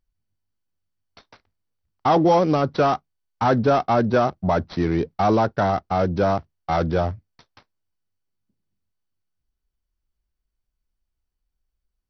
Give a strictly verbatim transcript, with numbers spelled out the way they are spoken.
Agwọ na-acha aja aja gbachiri alaka aja aja.